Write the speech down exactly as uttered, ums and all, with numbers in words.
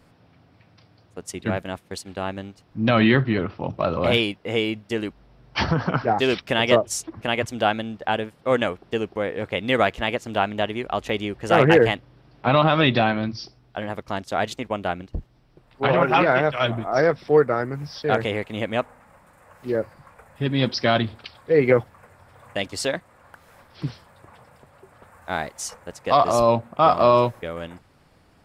Let's see, do I have enough for some diamond? No, you're beautiful, by the way. Hey, hey, Dilup. Yeah, Dilup, can I get up? can I get some diamond out of? Or no, Dilup, okay, nearby. Can I get some diamond out of you? I'll trade you because oh, I, I can't. I don't have any diamonds. I don't have a client, so I just need one diamond. Well, I don't have yeah, I have, diamonds. I have four diamonds. Here. Okay, here, can you hit me up? Yep. Hit me up, Scotty. There you go. Thank you, sir. Alright, let's get uh -oh. this uh -oh. going.